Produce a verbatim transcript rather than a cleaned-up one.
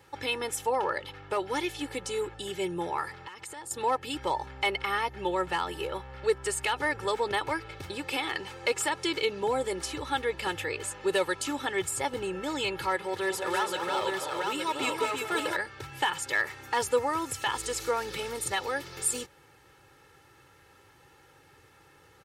payments forward. But what if you could do even more? Access more people and add more value. With Discover Global Network, you can. Accepted in more than two hundred countries, with over two hundred seventy million cardholders around the globe, we help you go further, faster. As the world's fastest growing payments network, see